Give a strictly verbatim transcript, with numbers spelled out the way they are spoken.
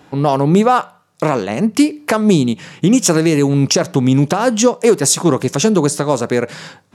no, non mi va, rallenti, cammini, inizia ad avere un certo minutaggio e io ti assicuro che facendo questa cosa per